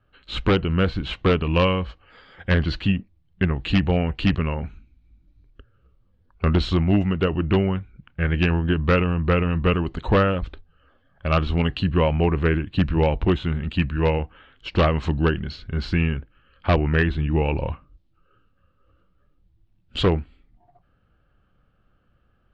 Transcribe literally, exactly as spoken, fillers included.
spread the message, spread the love, and just keep, you know, keep on keeping on. Now, this is a movement that we're doing, and again, we'll get better and better and better with the craft. And I just want to keep you all motivated, keep you all pushing, and keep you all striving for greatness and seeing how amazing you all are. So,